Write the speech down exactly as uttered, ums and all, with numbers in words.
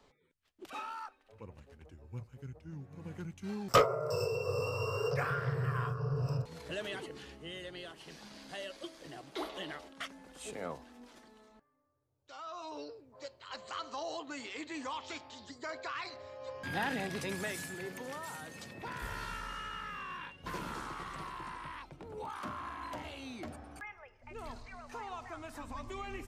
What am I gonna do? What am I gonna do? What am I gonna do? Let me ask him. Let me ask him. Hail up. Chill. Oh, that's all the idiotic guy. That ending makes me blush. Why? No, call off the missiles. I'll do anything.